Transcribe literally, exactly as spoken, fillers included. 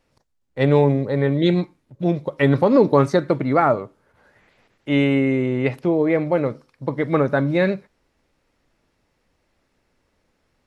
en un, en el mismo, un- en el fondo un concierto privado. Y estuvo bien, bueno, porque bueno, también